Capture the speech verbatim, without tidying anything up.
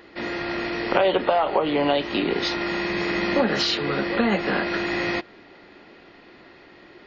Right about where your Nike is. What a schmuck. Back up.